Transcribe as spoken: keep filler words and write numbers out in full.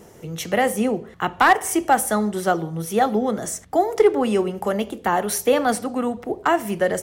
Vinte Brasil, a participação dos alunos e alunas contribuiu em conectar os temas do grupo à vida das